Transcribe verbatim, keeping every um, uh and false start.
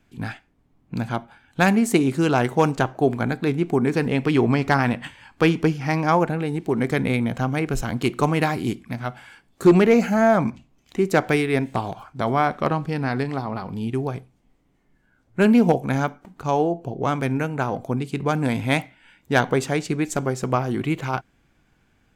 นะนะครับและอันที่สี่คือหลายคนจับกลุ่มกับนักเรียนญี่ปุ่นด้วยกันเองไปอยู่อเมริกาเนี่ยไปไปแฮงเอาท์กับนักเรียนญี่ปุ่นด้วยกันเองเนี่ยทำให้ภาษาอังกฤษก็ไม่ได้อีกนะครับคือไม่ได้ห้ามที่จะไปเรียนต่อแต่ว่าก็ต้องพิจารณาเรื่องราวเหล่านี้ด้วยเรื่องที่หกนะครับเขาบอกว่าเป็นเรื่องราวของคนที่คิดว่าเหนื่อยแฮะอยากไปใช้ชีวิตสบายๆอยู่ที่ไทย